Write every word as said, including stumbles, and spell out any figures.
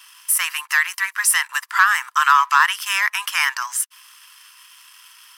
Saving thirty-three percent with Prime on all body care and candles.